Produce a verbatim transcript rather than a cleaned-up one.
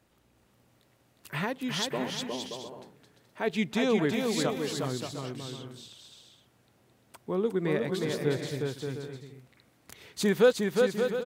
How do you respond? How do you deal with such moments? Well, look with me at Exodus thirteen. See, the first, see, the first,